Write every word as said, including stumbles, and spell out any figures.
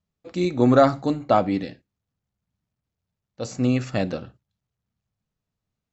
کی گمراہ کن تعبیریں، تصنیف حیدر۔